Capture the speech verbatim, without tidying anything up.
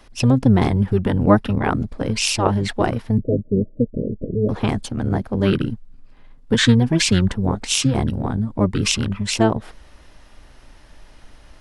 Some of the men who'd been working around the place saw his wife and said she was particularly real handsome and like a lady, but she never seemed to want to see anyone or be seen herself.